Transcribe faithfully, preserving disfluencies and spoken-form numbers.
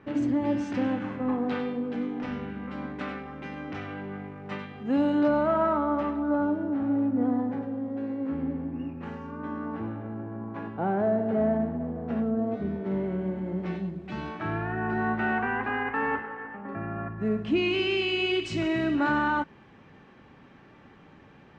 Have stopped falling. The long, lonely nights are now at an end. The key to my